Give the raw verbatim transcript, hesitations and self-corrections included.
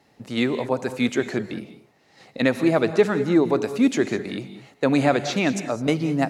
view of what the future could be. And if we have a different view of what the future could be, then we have a chance of making that